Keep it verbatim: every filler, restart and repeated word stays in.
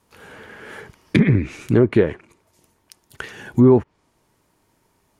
Okay. We will